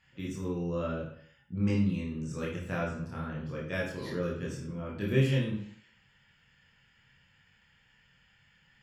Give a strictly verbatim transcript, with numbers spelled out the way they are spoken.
these little uh, minions like a thousand times. Like that's what really pisses me off. Division